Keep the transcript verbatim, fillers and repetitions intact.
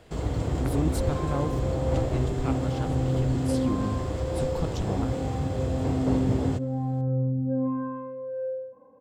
Sulzbachlauf und partnerschaftliche Beziehungen zu Koczwar.